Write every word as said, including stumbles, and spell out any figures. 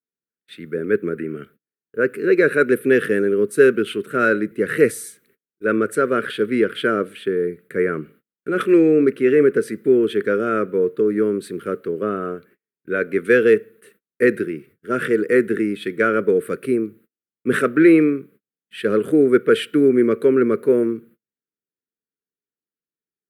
שהיא באמת מדהימה. רק רגע אחד לפני כן, אני רוצה ברשותך להתייחס למצב העכשווי עכשיו שקיים. אנחנו מכירים את הסיפור שקרה באותו יום שמחת תורה לגברת אדרי, רחל אדרי שגרה באופקים, מחבלים שהלכו ופשטו ממקום למקום